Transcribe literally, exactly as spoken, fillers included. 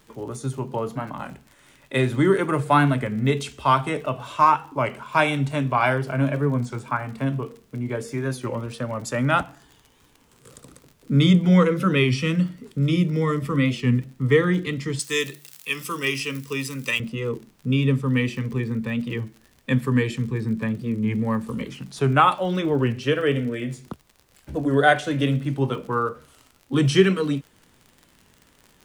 cool. This is what blows my mind. Is we were able to find like a niche pocket of hot, like high intent buyers. I know everyone says high intent, but when you guys see this, you'll understand why I'm saying that. Need more information, need more information, very interested, information, please and thank you. Need information, please and thank you. Information, please and thank you. Need more information. So not only were we generating leads, but we were actually getting people that were legitimately